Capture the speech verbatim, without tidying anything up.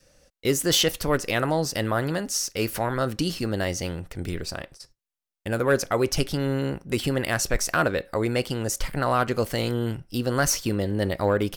Is the shift towards animals and monuments a form of dehumanizing computer science? In other words, are we taking the human aspects out of it? Are we making this technological thing even less human than it already